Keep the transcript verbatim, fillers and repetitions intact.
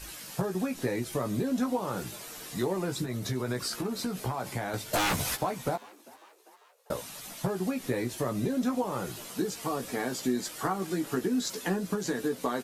Heard weekdays from noon to one. You're listening to an exclusive podcast of Fight Back. Heard weekdays from noon to one. This podcast is proudly produced and presented by